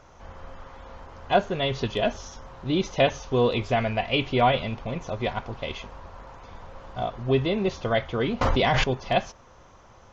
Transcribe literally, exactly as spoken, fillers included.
As the name suggests, these tests will examine the A P I endpoints of your application. Uh, within this directory, the actual tests